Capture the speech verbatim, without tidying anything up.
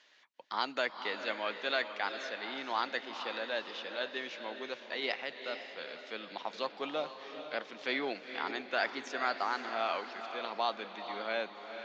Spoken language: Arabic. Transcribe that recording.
عندك زي ما قلت لك عن السليين، وعندك الشلالات. الشلالات دي مش موجودة في أي حتة في في المحافظات كلها غير في الفيوم. يعني أنت أكيد سمعت عنها أو شفت لها بعض الفيديوهات.